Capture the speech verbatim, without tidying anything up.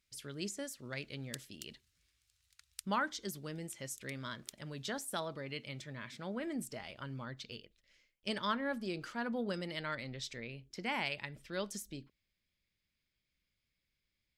releases right in your feed. March is Women's History Month, and we just celebrated International Women's Day on March eighth. In honor of the incredible women in our industry, today I'm thrilled to speak